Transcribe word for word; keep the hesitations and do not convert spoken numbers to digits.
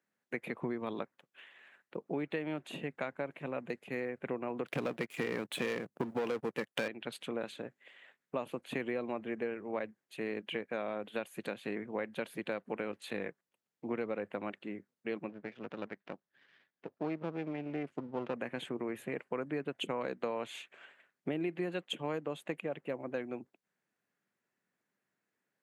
দেখে খুবই ভাল লাগতো। তো ওই টাইমে হচ্ছে কাকার খেলা দেখে, রোনালদোর খেলা দেখে হচ্ছে ফুটবলের প্রতি একটা ইন্টারেস্ট চলে আসে। প্লাস হচ্ছে রিয়াল মাদ্রিদের হোয়াইট যে জার্সিটা, সেই হোয়াইট জার্সিটা পরে হচ্ছে ঘুরে বেড়াইতাম আর কি, রিয়াল মাদ্রিদের খেলা টেলা দেখতাম। তো ওইভাবে মেনলি ফুটবলটা দেখা শুরু হয়েছে। এরপরে দুই হাজার ছয় দশ মেনলি দুই হাজার ছয় দশ থেকে আর কি আমাদের একদম